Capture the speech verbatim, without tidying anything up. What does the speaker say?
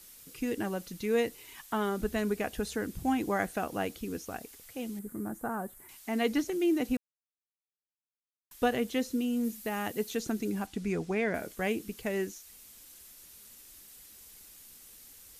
cute and I love to do it. Uh, but then we got to a certain point where I felt like he was like, okay, I'm ready for a massage. And it doesn't mean that he, but it just means that it's just something you have to be aware of, right? Because